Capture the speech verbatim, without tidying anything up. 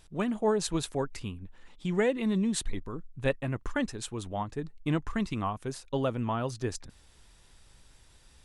When Horace was fourteen, he read in a newspaper that an apprentice was wanted in a printing office eleven miles distant.